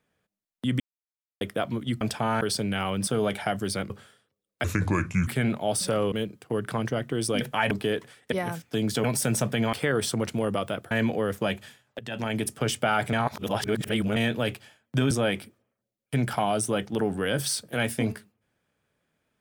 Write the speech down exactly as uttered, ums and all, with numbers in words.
you be like that you on time person now, and so like have resentment. I think like you can also toward contractors. Like I don't get if, yeah. if things don't send something on, care so much more about that time, or if like a deadline gets pushed back now, you win. Like those like can cause like little rifts, and I think